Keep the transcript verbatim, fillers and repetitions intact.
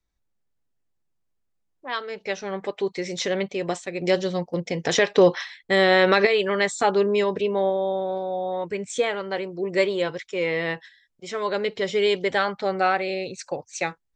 Eh, a me piacciono un po' tutti, sinceramente io basta che viaggio sono contenta. Certo, eh, magari non è stato il mio primo pensiero andare in Bulgaria, perché diciamo che a me piacerebbe tanto andare in Scozia.